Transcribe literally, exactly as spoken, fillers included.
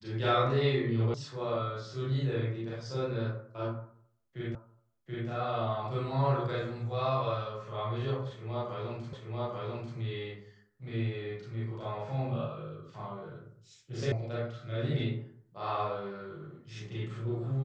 de garder une relation qui soit, heu, solide avec des personnes, heu, bah, que que tu as un peu moins l'occasion de voir, heu, au fur et à mesure. Parce que moi, par exemple parce que moi, par exemple, tous mes mes tous mes copains d'enfants, bah, heu, enfin, heu, je sais en contact toute ma vie, mais bah, heu, j'étais plus beaucoup